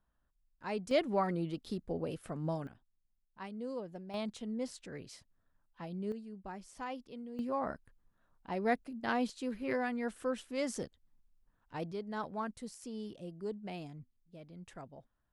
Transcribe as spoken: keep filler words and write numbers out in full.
I did warn you to keep away from Mona. I knew of the mansion mysteries. I knew you by sight in New York. I recognized you here on your first visit. I did not want to see a good man get in trouble.